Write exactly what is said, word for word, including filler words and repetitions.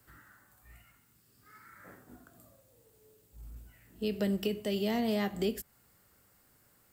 ये बनके तैयार है, आप देख